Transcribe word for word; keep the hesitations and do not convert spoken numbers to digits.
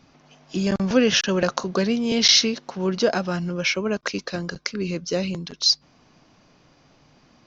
Iyo mvura ishobora kugwa ari nyinshi ku buryo abantu bashobora kwikanga ko ibihe byahindutse.